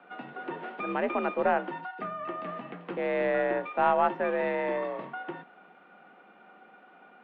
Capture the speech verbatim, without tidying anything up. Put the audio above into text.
El marisco natural, que está a base de